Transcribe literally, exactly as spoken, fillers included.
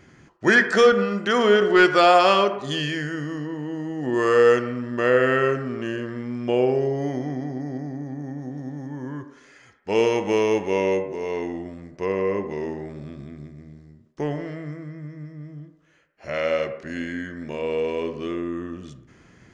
We couldn't do it without you and many more. Ba ba ba boom, ba boom, boom. Happy Mother's Day.